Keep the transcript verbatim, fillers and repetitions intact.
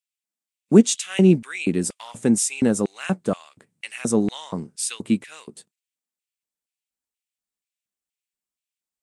Which tiny breed is often seen as a lapdog and has a long, silky coat?